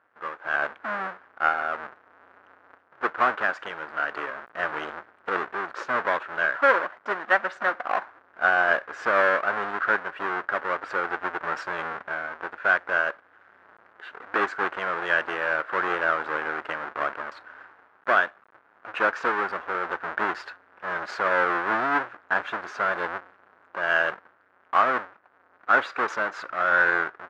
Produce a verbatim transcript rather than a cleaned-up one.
both had. Mm. Um, the podcast came as an idea, and we it, it snowballed from there. Who did it ever snowball? Uh, so, I mean, you've heard in a few couple episodes, if you've been listening, uh, that the fact that basically came up with the idea, forty-eight hours later we came with the podcast. But Juxta was a whole different beast. And so we've actually decided that our our skill sets are